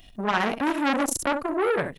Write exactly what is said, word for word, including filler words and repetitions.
Why, I hardly spoke a word.